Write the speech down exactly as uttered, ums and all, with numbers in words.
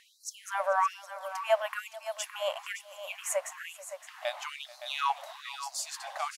overall to be able to go to me and give me eighty-six and eighty-six and joining Neil, Neil's assistant coach.